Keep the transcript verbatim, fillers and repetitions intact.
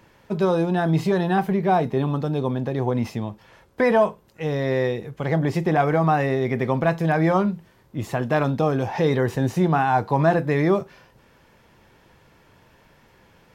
Otro de una misión en África y tenés un montón de comentarios buenísimos. Pero, eh, por ejemplo, hiciste la broma de, de que te compraste un avión y saltaron todos los haters encima a comerte vivo.